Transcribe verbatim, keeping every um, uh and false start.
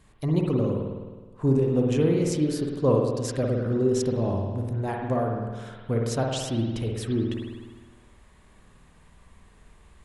And Niccolò, who the luxurious use of cloves discovered earliest of all, within that garden where such seed takes root.